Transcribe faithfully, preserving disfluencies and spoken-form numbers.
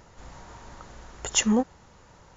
почему